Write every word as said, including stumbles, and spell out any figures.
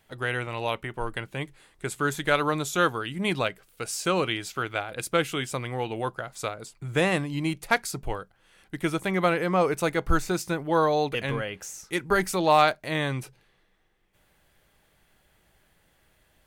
greater than a lot of people are going to think, because first you got to run the server. You need like facilities for that, especially something World of Warcraft size. Then you need tech support, because the thing about an M M O, it's like a persistent world. It and breaks. It breaks a lot, and